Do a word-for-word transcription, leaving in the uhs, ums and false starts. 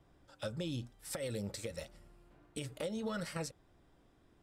of me failing to get there. If anyone has